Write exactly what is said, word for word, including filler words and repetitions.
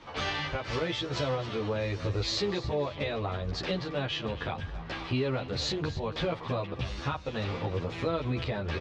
Preparations are underway for the Singapore Airlines International Cup here at the Singapore Turf Club, happening over the third weekend